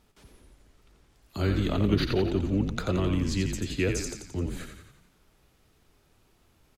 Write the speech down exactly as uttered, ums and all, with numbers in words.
All die angestaute Wut kanalisiert sich jetzt und